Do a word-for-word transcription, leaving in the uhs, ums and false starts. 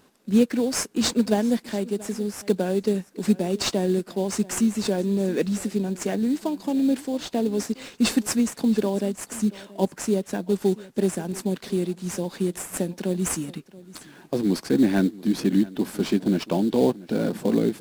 Wie gross ist die Notwendigkeit, jetzt so ein Gebäude auf die Beine zu stellen? Quasi es ist ein riesiger finanzieller Aufwand, kann ich mir vorstellen. Was ist für die Swisscom der Anreiz gewesen, abgesehen jetzt eben von Präsenzmarkierung, die Sache jetzt zu zentralisieren? Also man muss sehen, wir haben unsere Leute auf verschiedenen Standorten äh, vorläufig